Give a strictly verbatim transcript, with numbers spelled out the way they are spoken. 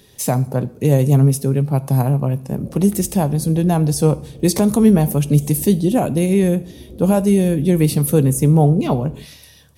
exempel genom historien på att det här har varit en politisk tävling. Som du nämnde, så Ryssland kom ju med först nittiofyra. Det är ju, då hade ju Eurovision funnits i många år.